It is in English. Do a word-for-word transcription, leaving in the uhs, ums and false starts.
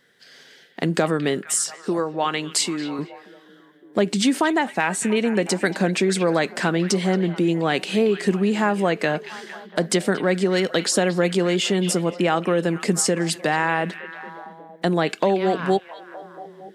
and governments who were wanting to, like, did you find that fascinating that different countries were like coming to him and being like, hey, could we have like a, a different regulate, like set of regulations of what the algorithm considers bad? And like, oh, yeah. we'll, we'll